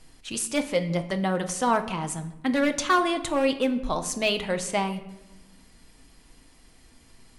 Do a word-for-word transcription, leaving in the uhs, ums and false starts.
She stiffened at the note of sarcasm, and a retaliatory impulse made her say,